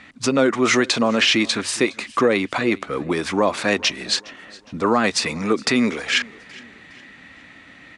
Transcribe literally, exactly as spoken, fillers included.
The note was written on a sheet of thick grey paper with rough edges. The writing looked English.